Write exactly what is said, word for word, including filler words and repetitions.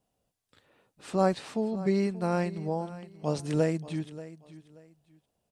Flight four B nine one was delayed due